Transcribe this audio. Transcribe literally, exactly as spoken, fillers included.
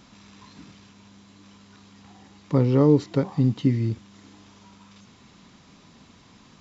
пожалуйста эн ти ви